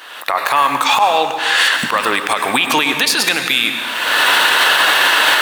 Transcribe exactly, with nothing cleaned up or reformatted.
dot com called Brotherly Puck Weekly. This is going to be